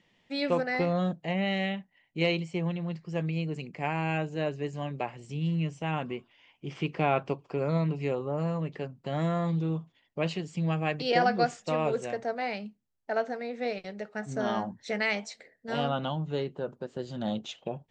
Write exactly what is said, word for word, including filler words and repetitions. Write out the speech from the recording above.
Vivo, né? tocando, é. E aí ele se reúne muito com os amigos em casa, às vezes vão em barzinho, sabe? E fica tocando violão e cantando. Eu acho assim uma vibe E ela tão gosta de música gostosa. também? Ela também veio com essa Não, genética? ela Não? não veio tanto com essa genética.